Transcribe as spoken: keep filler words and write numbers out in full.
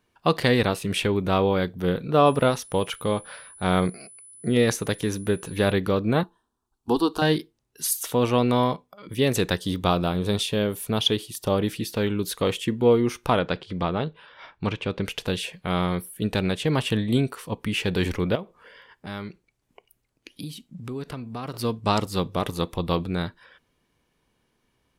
Okej, okay, raz im się udało, jakby dobra, spoczko. Um, nie jest to takie zbyt wiarygodne, bo tutaj stworzono więcej takich badań. W sensie w naszej historii, w historii ludzkości było już parę takich badań. Możecie o tym przeczytać um, w internecie. Macie link w opisie do źródeł. Um, I były tam bardzo, bardzo, bardzo podobne